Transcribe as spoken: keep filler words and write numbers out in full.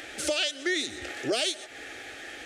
Find me, right?